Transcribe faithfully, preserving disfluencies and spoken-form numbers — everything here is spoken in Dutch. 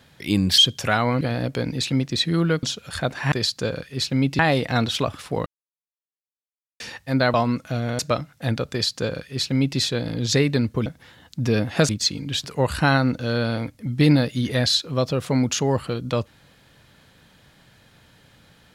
in zijn trouwen. We hebben een islamitisch huwelijk. Dus gaat hij, is de islamitische hij aan de slag voor. En daarvan uh, en dat is de islamitische zedenpolitie, de Hezbollah. Dus het orgaan uh, binnen I S wat ervoor moet zorgen dat